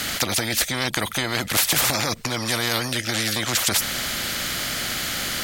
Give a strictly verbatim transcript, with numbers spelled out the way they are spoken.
strategickými kroky by prostě neměli, ale někteří z nich už přes